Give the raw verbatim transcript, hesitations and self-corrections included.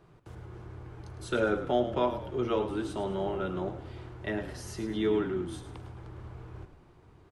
Ce pont porte aujourd'hui son nom, le nom Hercílio Luz.